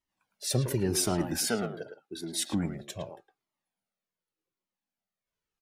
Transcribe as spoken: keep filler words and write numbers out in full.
Something inside the cylinder was unscrewing the top.